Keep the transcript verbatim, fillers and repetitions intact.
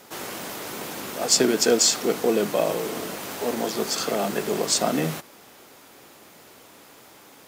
ასევე წელს გვეყოლება ორმოცდათხრამე დოლარსანი.